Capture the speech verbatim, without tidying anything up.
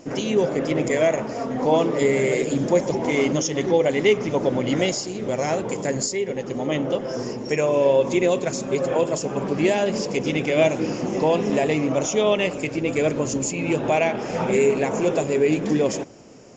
que tiene que ver con eh, impuestos que no se le cobra al eléctrico, como el IMESI, ¿verdad?, que está en cero en este momento, pero tiene otras, otras oportunidades que tiene que ver con la ley de inversiones, que tiene que ver con subsidios para eh, las flotas de vehículos